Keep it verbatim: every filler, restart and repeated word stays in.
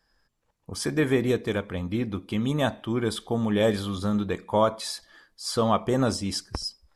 Você deveria ter aprendido que miniaturas com mulheres usando decotes são apenas iscas.